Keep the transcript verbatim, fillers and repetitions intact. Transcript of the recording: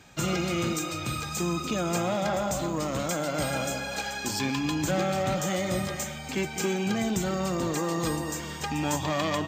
तू क्या हुआ, जिंदा है कितने लोग मोहब्बत